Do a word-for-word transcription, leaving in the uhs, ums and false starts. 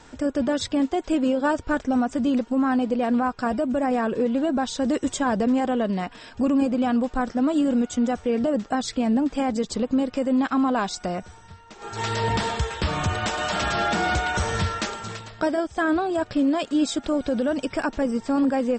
Taşkentde tebii gaz partlaması deyilip guman edilen vakada bir ayal öldü ve başladı üç adam yaralandı. Gurun edilen bu partlama ýygrimi üçinji aprelde Taşkent'in täzirçilik merkezine amala açtı. Qazaqstanyň ýakyna işi togtadylan iki opozisiýon gazet